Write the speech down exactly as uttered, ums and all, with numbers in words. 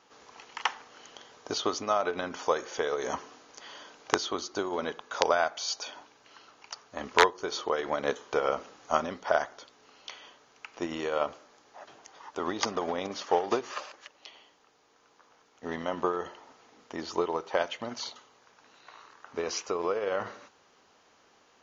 This was not an in-flight failure. This was due when it collapsed and broke this way when it, uh, on impact. The, uh, the reason the wings folded, you remember these little attachments? They're still there.